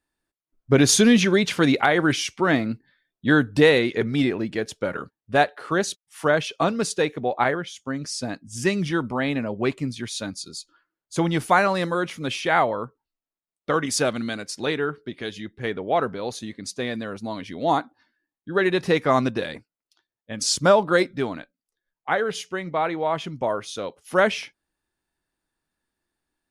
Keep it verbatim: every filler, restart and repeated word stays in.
But as soon as you reach for the Irish Spring, your day immediately gets better. That crisp, fresh, unmistakable Irish Spring scent zings your brain and awakens your senses. So when you finally emerge from the shower, thirty-seven minutes later, because you pay the water bill so you can stay in there as long as you want, you're ready to take on the day. And smell great doing it. Irish Spring Body Wash and Bar Soap. Fresh,